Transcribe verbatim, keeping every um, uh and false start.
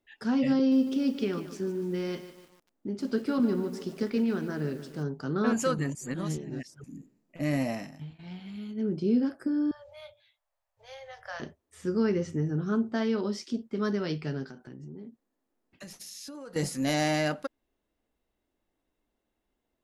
海え、外経験を積んで、ね、ちょっと興味を持つきっかけにはなる期間かなうん、って思って、そうですね。はい、どうしても。ええ。えー、でも留学ね、なんかすごいですね。その反対を押し切ってまではいかなかったんですね。そうですね。やっぱり